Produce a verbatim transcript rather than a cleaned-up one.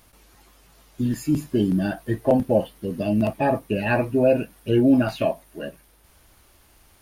Il sistema è composto da una parte hardware e una software.